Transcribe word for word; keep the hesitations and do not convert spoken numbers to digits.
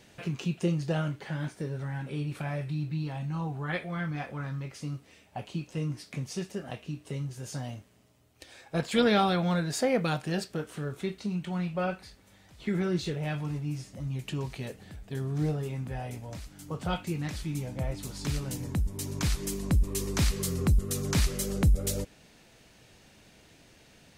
I can keep things down constant at around eighty-five D B. I know right where I'm at when I'm mixing. I keep things consistent. I keep things the same. That's really all I wanted to say about this, but for fifteen, twenty bucks, you really should have one of these in your toolkit. They're really invaluable. We'll talk to you next video, guys. We'll see you later.